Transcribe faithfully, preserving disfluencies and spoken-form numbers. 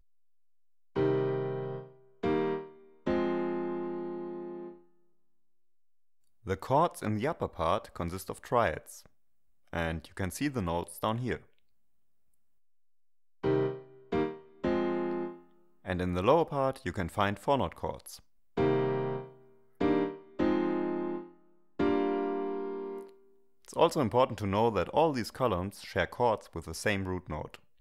The chords in the upper part consist of triads, and you can see the notes down here. And in the lower part you can find four-note chords. It's also important to know that all these columns share chords with the same root note.